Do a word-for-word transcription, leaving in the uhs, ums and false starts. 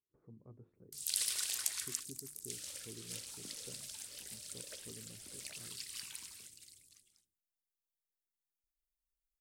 from other slaves. Could you the kiss polymetric then and stop polymetric eyes?